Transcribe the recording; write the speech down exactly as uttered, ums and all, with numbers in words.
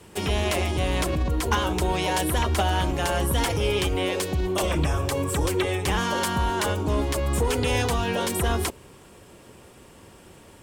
Yeah, yeah. Ambuya zapanga zaine. Ona mfune nango. Fune wolo msafu.